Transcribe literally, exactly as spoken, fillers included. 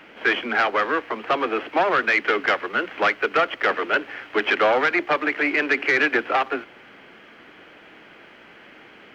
However, from some of the smaller NATO governments, like the Dutch government, which had already publicly indicated its opposition